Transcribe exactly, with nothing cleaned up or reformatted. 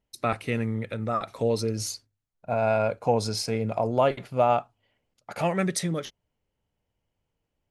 back in, and, and that causes uh causes scene. I like that. I can't remember too much